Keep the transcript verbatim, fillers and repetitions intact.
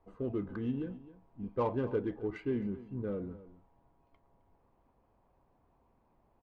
En fond de grille, il parvient à décrocher une finale.